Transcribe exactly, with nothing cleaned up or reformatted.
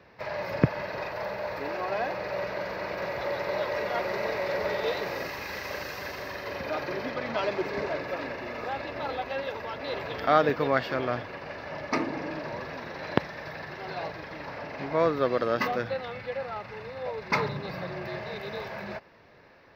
आ देखो माशाल्लाह बहुत ज़बरदस्त है।